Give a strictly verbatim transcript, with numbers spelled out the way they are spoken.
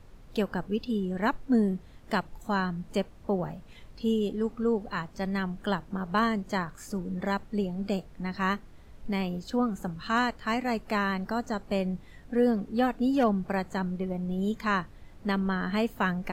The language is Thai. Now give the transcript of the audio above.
เกี่ยวกับวิธีรับมือกับความเจ็บป่วยที่ลูกๆอาจจะนำกลับมาบ้านจากศูนย์รับเลี้ยงเด็กนะคะในช่วงสัมภาษณ์ท้ายรายการก็จะเป็นเรื่องยอดนิยมประจำเดือนนี้ค่ะนำมาให้ฟังกัน